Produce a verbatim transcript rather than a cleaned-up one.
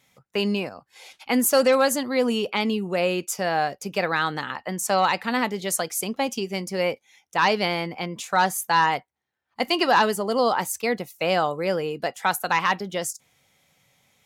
They knew. And so there wasn't really any way to to get around that. And so I kind of had to just like sink my teeth into it, dive in, and trust that I think it, I was a little I scared to fail, really, but trust that I had to just